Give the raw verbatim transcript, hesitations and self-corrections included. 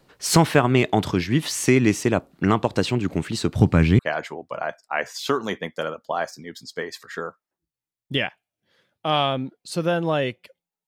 S'enfermer entre juifs, c'est laisser la, l'importation du conflit se propager. Casual, but I, I certainly think that it applies to Noobs in Space for sure. Yeah. Um, so then, like,